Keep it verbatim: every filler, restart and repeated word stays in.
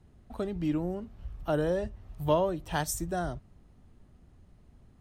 کنی بیرون؟ آره، وای ترسیدم.